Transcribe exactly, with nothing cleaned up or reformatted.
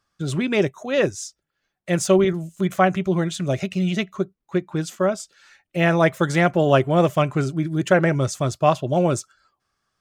is we made a quiz. And so we'd, we'd find people who are interested, like, hey, can you take a quick, quick quiz for us? And like, for example, like one of the fun quizzes, we, we try to make them as fun as possible. One was,